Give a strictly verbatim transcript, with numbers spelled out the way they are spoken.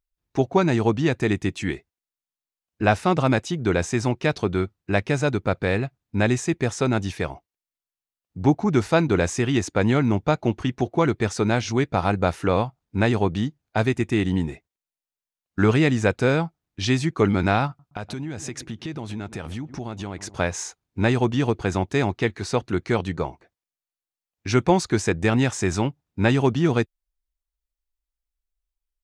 Pourquoi Nairobi a-t-elle été tuée? La fin dramatique de la saison quatre de La Casa de Papel n'a laissé personne indifférent. Beaucoup de fans de la série espagnole n'ont pas compris pourquoi le personnage joué par Alba Flor, Nairobi, avait été éliminé. Le réalisateur, Jesús Colmenar, a tenu à s'expliquer dans une interview pour Indian Express. Nairobi représentait en quelque sorte le cœur du gang. Je pense que cette dernière saison, Nairobi aurait